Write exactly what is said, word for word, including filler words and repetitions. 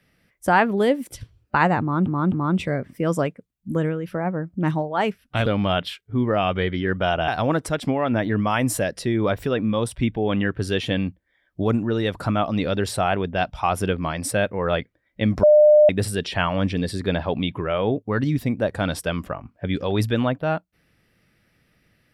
So I've lived by that mon- mon- mantra. It feels like literally forever, my whole life. I so much. Hoorah, baby. You're badass. I want to touch more on that, your mindset too. I feel like most people in your position wouldn't really have come out on the other side with that positive mindset or like embrace like this is a challenge and this is going to help me grow. Where do you think that kind of stemmed from? Have you always been like that?